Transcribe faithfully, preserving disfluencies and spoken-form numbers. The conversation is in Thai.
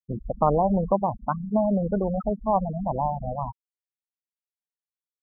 แต่ตอนแรกมึงก็บอกป่ะแม่มึงก็ดูไม่ค่อยชอบมันตั้งแต่แรกแล้วอะ